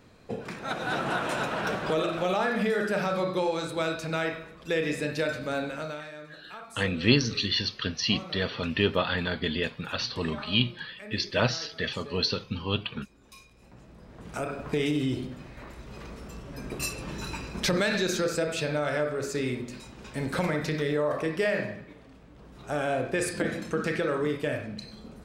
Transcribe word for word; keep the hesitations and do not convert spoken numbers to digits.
Well, well, I'm here to have a go as well tonight, ladies and gentlemen, and I am Ein wesentliches Prinzip der von Döbereiner gelehrten Astrologie ist das der vergrößerten Rhythmen. At the tremendous reception I have received in coming to New York again uh, this particular weekend,